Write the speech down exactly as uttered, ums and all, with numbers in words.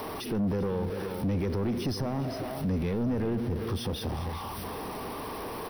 시던 대로 내게 돌이키사 내게 은혜를 베푸소서.